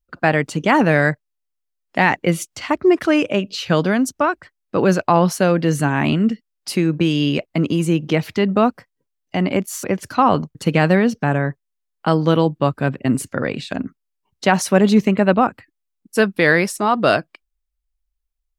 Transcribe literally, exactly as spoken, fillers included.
better together that is technically a children's book, but was also designed to be an easy gifted book. And it's it's called Together is Better, A Little Book of Inspiration. Jess, what did you think of the book? It's a very small book.